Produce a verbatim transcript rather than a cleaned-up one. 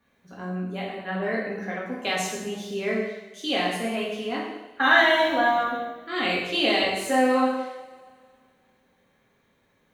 Um, yet another incredible guest with me here, Kia. Say hey, Kia. Hi, hello. Hi, Kia. So